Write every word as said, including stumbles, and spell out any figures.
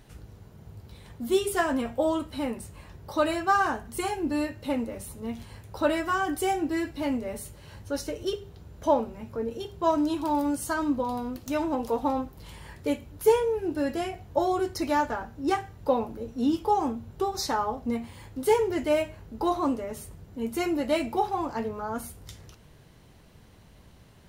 These are ね、all pens。これは全部ペンですね。これは全部ペンです。そしていっぽんね、これね、いっぽん、にほん、さんぼん、よんほん、ごほん。で、全部で all together、やっこんで、いこん、どうしゃおね、全部でごほんです。ね、全部でごほんあります。